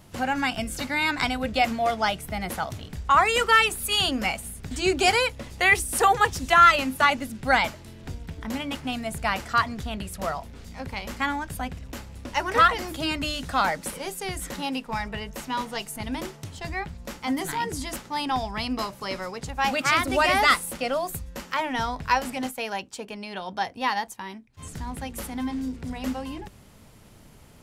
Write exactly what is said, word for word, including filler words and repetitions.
put on my Instagram and it would get more likes than a selfie. Are you guys seeing this? Do you get it? There's so much dye inside this bread. I'm gonna nickname this guy Cotton Candy Swirl. Okay. Kinda looks like I wonder cotton if candy carbs. This is candy corn, but it smells like cinnamon sugar. And this nice. one's just plain old rainbow flavor, which if I which had is, to what guess, is that, Skittles? I don't know. I was gonna say like chicken noodle, but yeah, that's fine. It smells like cinnamon rainbow unicorn.